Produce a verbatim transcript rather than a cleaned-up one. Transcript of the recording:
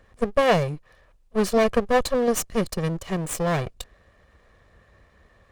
The bay was like a bottomless pit of intense light.